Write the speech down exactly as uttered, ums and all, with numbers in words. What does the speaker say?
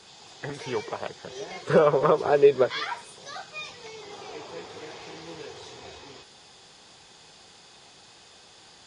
Em thiếu bạc không không ăn đi mà